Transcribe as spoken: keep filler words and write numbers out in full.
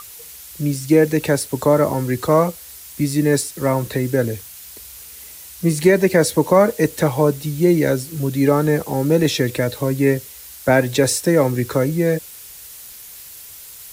میزگرد کسب و کار آمریکا، بیزینس راوند تیبل. میزگرد کسب و کار اتحادیه‌ای از مدیران عامل شرکت‌های برجسته آمریکایی